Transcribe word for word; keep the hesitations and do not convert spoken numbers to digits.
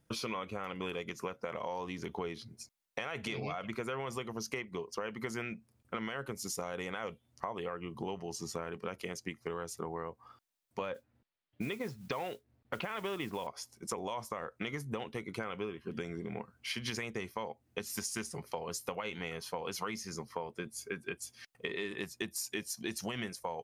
personal accountability that gets left out of all these equations. And I get mm-hmm. why, because everyone's looking for scapegoats, right? Because in an American society, and I would probably argue global society, but I can't speak for the rest of the world. But niggas don't, accountability is lost. It's a lost art. Niggas don't take accountability for things anymore. Shit just ain't their fault. It's the system's fault. It's the white man's fault. It's racism's fault. It's it's it's it's it's it's it's, it's women's fault.